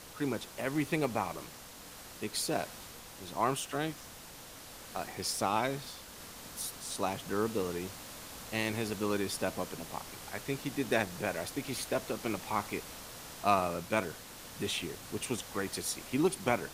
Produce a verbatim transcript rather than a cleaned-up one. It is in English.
pretty much everything about him except his arm strength, uh, his size slash durability, and his ability to step up in the pocket. I think he did that better. I think he stepped up in the pocket uh, better this year, which was great to see. He looks better.